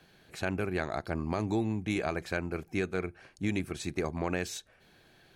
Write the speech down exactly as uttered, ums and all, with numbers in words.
Alexander yang akan manggung di Alexander Theatre, University of Monash.